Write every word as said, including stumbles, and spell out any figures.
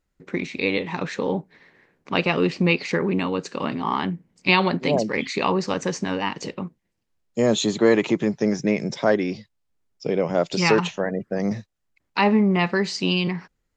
appreciated how she'll like at least make sure we know what's going on. And when things yeah. break, she always lets us know that too. Yeah, she's great at keeping things neat and tidy, so you don't have to yeah. search for anything. I've never seen